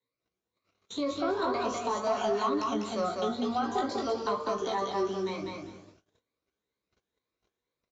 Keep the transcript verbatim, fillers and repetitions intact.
He found that his father had lung cancer and he wanted to look after the elderly man.